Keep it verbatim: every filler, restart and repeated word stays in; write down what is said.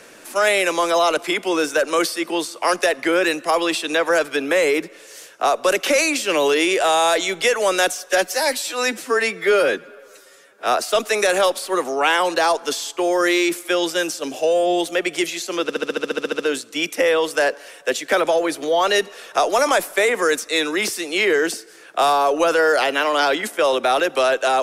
refrain among a lot of people is that most sequels aren't that good and probably should never have been made. Uh, but occasionally, uh, you get one that's, that's actually pretty good. Uh, something that helps sort of round out the story, fills in some holes, maybe gives you some of the, the, the, the, those details that, that you kind of always wanted. Uh, one of my favorites in recent years, uh, whether, and I don't know how you felt about it, but uh,